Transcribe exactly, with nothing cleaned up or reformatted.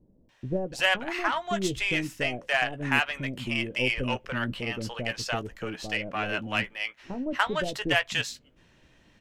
Zeb, Zeb how, how much do you think that, that having the can the opener canceled against South Dakota State by that Lightning, how much did that just